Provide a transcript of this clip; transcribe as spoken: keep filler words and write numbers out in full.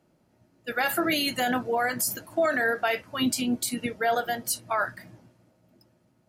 The referee then awards the corner by pointing to the relevant arc.